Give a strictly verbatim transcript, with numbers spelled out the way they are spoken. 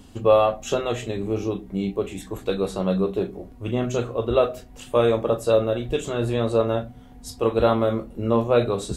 liczba przenośnych wyrzutni i pocisków tego samego typu. W Niemczech od lat trwają prace analityczne związane z programem nowego systemu